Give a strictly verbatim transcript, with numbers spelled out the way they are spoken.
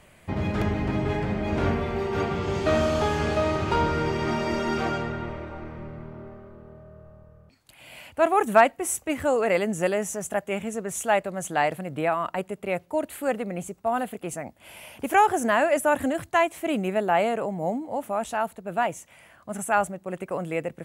Daar word wyd bespiegel oor Helen Zille se strategiese besluit om as leier van die D A uit te tree kort voor die munisipale verkiesing. Die vraag is nou, is daar genoeg tyd vir die nuwe leier om hom of haarself te bewys? Ons gesels met politieke ontleder